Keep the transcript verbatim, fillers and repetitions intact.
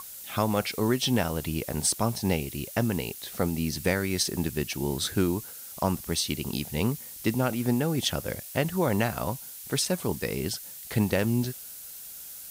how much originality and spontaneity emanate from these various individuals who, on the preceding evening, did not even know each other, and who are now, for several days, condemned